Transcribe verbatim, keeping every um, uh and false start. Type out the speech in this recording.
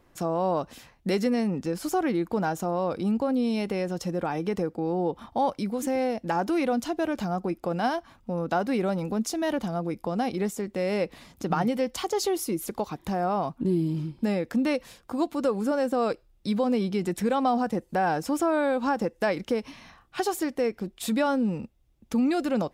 내지는 이제 소설을 읽고 나서 인권위에 대해서 제대로 알게 되고 어 이곳에 나도 이런 차별을 당하고 있거나 뭐 나도 이런 인권 침해를 당하고 있거나 이랬을 때 이제 많이들 찾으실 수 있을 것 같아요. 네. 네. 근데 그것보다 우선해서 이번에 이게 이제 드라마화 됐다, 소설화 됐다 이렇게 하셨을 때 그 주변 동료들은